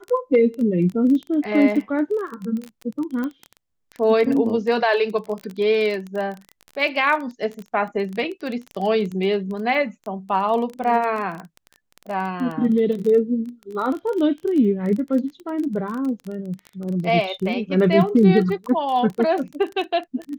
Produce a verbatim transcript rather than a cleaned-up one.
português também. Então a gente não conhece é. quase nada, né? Foi tão rápido. Foi o Museu da Língua Portuguesa. Pegar uns, esses passeios bem turistões mesmo, né? De São Paulo para... Pra... Na primeira vez, lá tá doido pra ir. Aí depois a gente vai no Brás, vai no, vai no Bonitinho, É, tem que ter um dia de compras.